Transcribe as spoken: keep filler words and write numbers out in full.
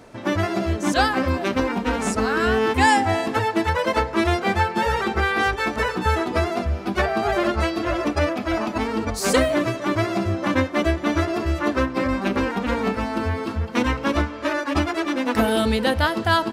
Comida tata